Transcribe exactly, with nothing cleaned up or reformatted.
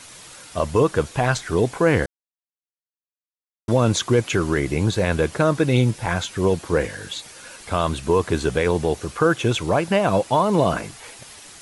A book of pastoral prayer. One scripture readings and accompanying pastoral prayers. Tom's book is available for purchase right now online